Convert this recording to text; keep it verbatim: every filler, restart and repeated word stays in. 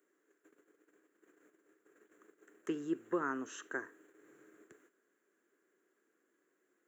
ты ебанушка